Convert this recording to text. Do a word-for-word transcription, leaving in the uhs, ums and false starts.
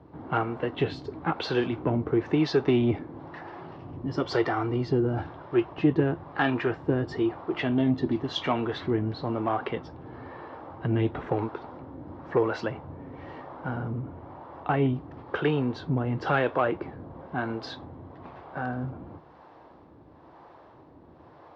Um, they're just absolutely bomb-proof. These are the, it's upside down, these are the Rigida Andra thirty, which are known to be the strongest rims on the market, and they perform flawlessly. Um, I cleaned my entire bike and uh,